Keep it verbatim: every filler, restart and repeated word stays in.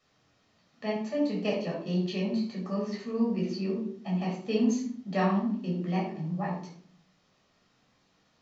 Better to get your agent to go through with you and have things down in black and white.